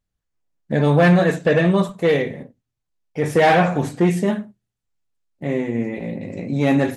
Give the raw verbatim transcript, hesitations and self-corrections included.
Pero bueno, esperemos que, que se haga justicia, eh, y en el